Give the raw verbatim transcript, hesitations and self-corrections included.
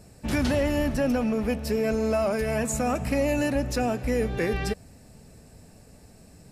अगले जन्म विच अल्लाह ऐसा खेल रचा के भेजे।